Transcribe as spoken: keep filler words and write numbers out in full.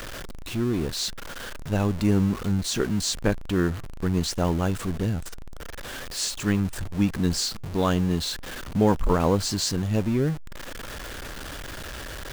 Curious, thou dim, uncertain spectre, bringest thou life or death? Strength, weakness, blindness, more paralysis and heavier?